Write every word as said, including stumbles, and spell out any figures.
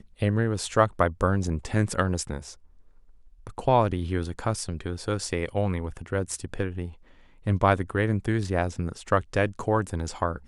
Amory was struck by Burns' intense earnestness, a quality he was accustomed to associate only with the dread stupidity, and by the great enthusiasm that struck dead chords in his heart.